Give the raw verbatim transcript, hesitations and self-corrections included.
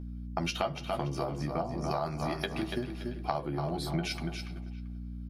Am Strand von Sansibar sahen sie etliche Pavillons mit Stuhl.